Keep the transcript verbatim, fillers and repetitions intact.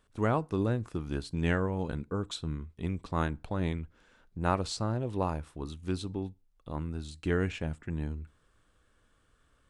Throughout the length of this narrow and irksome inclined plane, not a sign of life was visible on this garish afternoon.